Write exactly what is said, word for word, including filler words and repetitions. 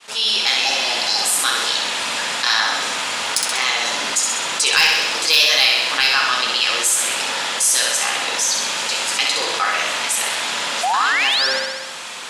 Be anything smoky. Um, and dude, I, the day that I, when I got Mommy Me, I was like, so excited. It was ridiculous. I told Cardiff, I said, I never